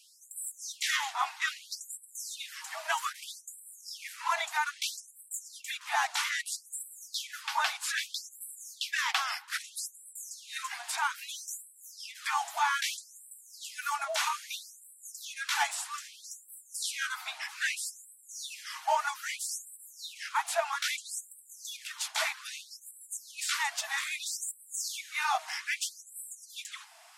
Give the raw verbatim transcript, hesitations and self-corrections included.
I'm hip. You know it. Money gotta be. Big guy kids. Money takes. Back. You on top. Go wild. You on the party. You nice look. You to me nice. On a race. I tell my niggas. Get your paper. You snatching the haze. Yeah.